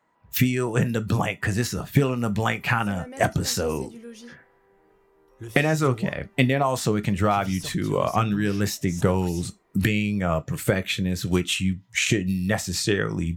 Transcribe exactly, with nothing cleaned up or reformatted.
fill in the blank, because it's a fill in the blank kind of episode. And that's okay. And then also it can drive you to uh, unrealistic goals, being a perfectionist, which you shouldn't necessarily